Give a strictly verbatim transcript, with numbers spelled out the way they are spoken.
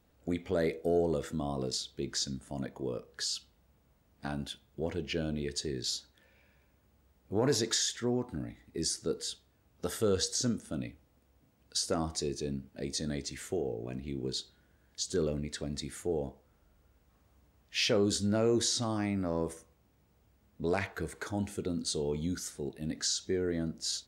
We play all of Mahler's big symphonic works, and what a journey it is. What is extraordinary is that the first symphony started in eighteen eighty-four, when he was still only twenty-four, shows no sign of lack of confidence or youthful inexperience.